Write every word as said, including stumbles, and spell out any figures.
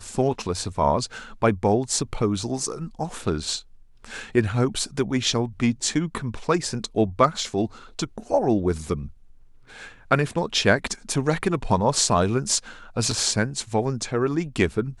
thoughtless of ours by bold supposals and offers, in hopes that we shall be too complacent or bashful to quarrel with them, and if not checked, to reckon upon our silence as assent voluntarily given